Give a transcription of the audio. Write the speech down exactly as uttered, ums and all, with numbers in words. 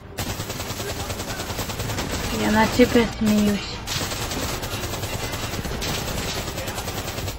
Я на тебя смеюсь.